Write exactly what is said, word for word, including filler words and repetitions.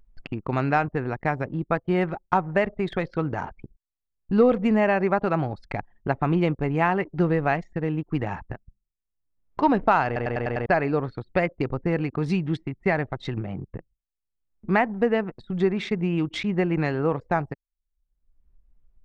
il comandante della casa Ipatiev, avverte i suoi soldati. L'ordine era arrivato da Mosca, la famiglia imperiale doveva essere liquidata. Come fare per arrestare i loro sospetti e poterli così giustiziare facilmente? Medvedev suggerisce di ucciderli nelle loro stanze